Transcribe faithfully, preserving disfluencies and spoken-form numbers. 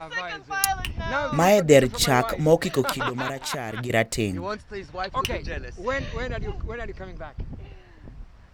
Mae der chak mokiko kido marachar gi rateng'. Okay, when, when are you, when are you coming back?